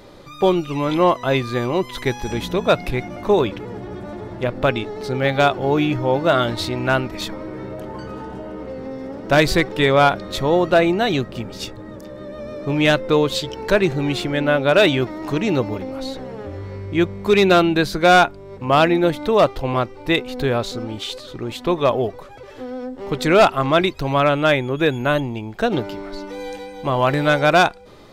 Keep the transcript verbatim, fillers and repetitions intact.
本爪のアイゼンをつけてる人が結構いる。やっぱり爪が多い方が安心なんでしょう。大雪渓は長大な雪道。踏み跡をしっかり踏みしめながらゆっくり登ります。ゆっくりなんですが、周りの人は止まって一休みする人が多く、こちらはあまり止まらないので何人か抜きます。回りながら